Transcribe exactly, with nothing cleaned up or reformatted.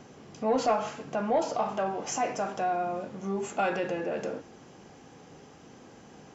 most of the most of the sides of the roof uh the the the, the